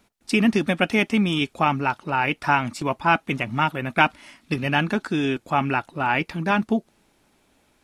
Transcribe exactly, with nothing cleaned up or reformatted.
จีนนั้นถือเป็นประเทศที่มีความหลากหลายทางชีวภาพเป็นอย่างมากเลยนะครับหนึ่งในนั้นก็คือความหลากหลายทางด้านผู้